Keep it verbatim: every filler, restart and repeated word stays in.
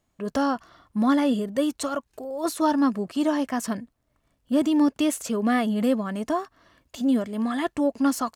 हरू त मलाई हेर्दै चर्को स्वरमा भुकिरहेका छन्। यदि म त्यस छेउमा हिँडेँ भने त तिनीहरूले मलाई टोक्न सक्छन्।